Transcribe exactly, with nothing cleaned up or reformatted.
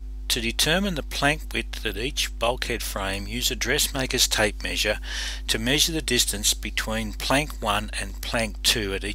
To determine the plank width at each bulkhead frame, use a dressmaker's tape measure to measure the distance between plank one and plank two at each